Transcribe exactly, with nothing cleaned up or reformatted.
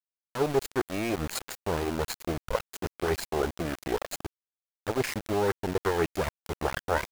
Oh, Mister E, Missus Flame was to impress with graceful enthusiasm. I wish you wore it in the very depths of my heart.